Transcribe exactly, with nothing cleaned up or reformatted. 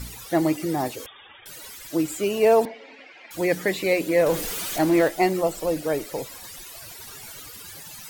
then we can measure. We see you, we appreciate you, and we are endlessly grateful.